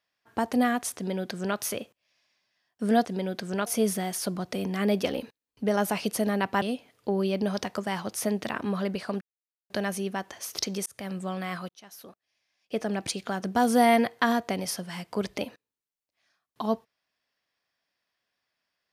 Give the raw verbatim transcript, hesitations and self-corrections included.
patnáct minut v noci. V noc minut v noci ze soboty na neděli. Byla zachycena na pady u jednoho takového centra, mohli bychom to nazývat střediskem volného času. Je tam například bazén a tenisové kurty. O